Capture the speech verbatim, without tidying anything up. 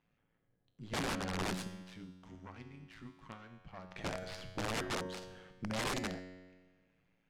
You are now listening to Grinding True Crime Podcast with your host, Mary Matt.